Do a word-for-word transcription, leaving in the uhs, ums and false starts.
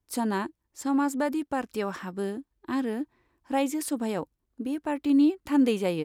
बच्चनआ समाजबादी पार्टीयाव हाबो आरो रायजो सभायाव बे पार्टीनि थान्दै जायो।